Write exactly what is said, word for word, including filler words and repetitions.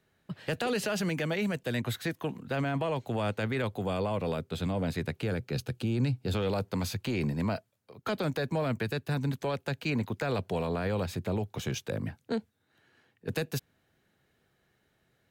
Ja tämä oli se asia, minkä mä ihmettelin, koska sitten kun tämä meidän valokuvaaja tai videokuvaaja Laura laittoi sen oven siitä kielekkeestä kiinni, ja se oli laittamassa kiinni, niin mä katsoin teitä molempia, että ettehän te nyt voi laittaa kiinni, kun tällä puolella ei ole sitä lukkosysteemiä. Mm. Ja te ette